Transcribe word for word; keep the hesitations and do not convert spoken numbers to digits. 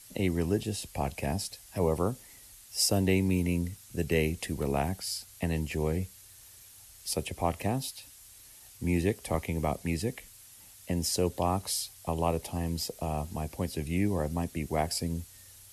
a religious podcast. However, Sunday meaning the day to relax and enjoy such a podcast. Music, talking about music. And Soapbox, a lot of times uh, my points of view, or I might be waxing